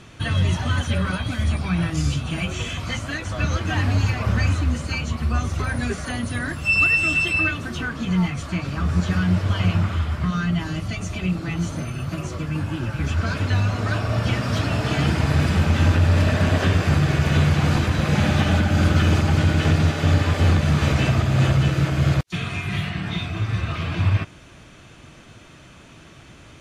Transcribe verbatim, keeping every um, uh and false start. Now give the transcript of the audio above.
These classic rock runners are going on in G K. This next fella going to be uh, racing the stage at the Wells Fargo Center. Wonder if he'll stick around for Turkey the next day. Elton John playing on uh, Thanksgiving Wednesday, Thanksgiving Eve. Here's Crocodile Rock, Get G K.